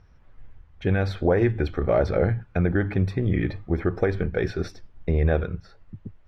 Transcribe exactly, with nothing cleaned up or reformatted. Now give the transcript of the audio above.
Jeunesse waived this proviso and the group continued with replacement bassist Ian Evans.